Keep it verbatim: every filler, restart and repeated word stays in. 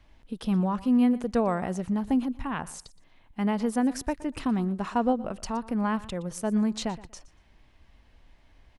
He came walking in at the door as if nothing had passed, and at his unexpected coming the hubbub of talk and laughter was suddenly checked.